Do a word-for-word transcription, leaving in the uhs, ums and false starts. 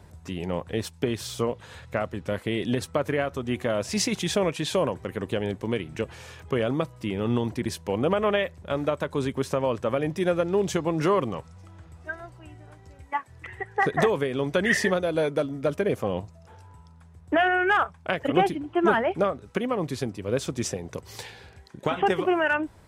e spesso capita che l'espatriato dica sì sì ci sono ci sono perché lo chiami nel pomeriggio, poi al mattino non ti risponde, ma non è andata così questa volta. Valentina D'Annunzio, buongiorno. Sono qui, sono sveglia. Dove? Lontanissima dal, dal, dal telefono? No no no, ecco, perché ti sentite male? No, no, prima non ti sentivo, adesso ti sento. Quante, vo- prima era...